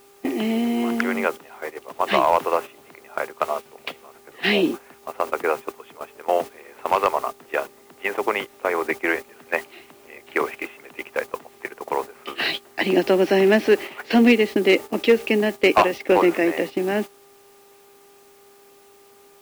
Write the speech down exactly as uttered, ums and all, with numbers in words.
えーまあ、じゅうにがつに入ればまた慌ただしい時期に入るかなと思いますけども、はいまあ、三岳脱所としましてもさまざまな事案に迅速に対応できるようにですね、えー、気を引き締めていきたいと思っているところです。はい、ありがとうございます。寒いですのでお気をつけになってよろしくお願いいたします。